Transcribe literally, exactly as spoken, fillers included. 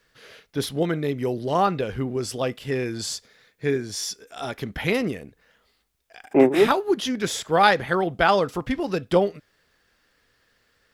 this woman named Yolanda, who was like his, his uh, companion. Mm-hmm. How would you describe Harold Ballard for people that don't?